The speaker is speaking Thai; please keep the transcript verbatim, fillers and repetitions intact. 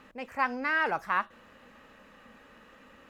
ในครั้งหน้าเหรอคะ